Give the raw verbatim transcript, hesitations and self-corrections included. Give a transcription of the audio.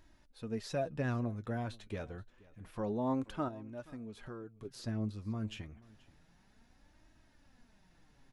So they sat down on the grass together, and for a long time nothing was heard but sounds of munching.